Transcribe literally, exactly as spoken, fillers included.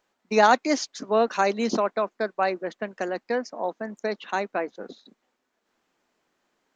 The artist's work, highly sought after by Western collectors, often fetch high prices.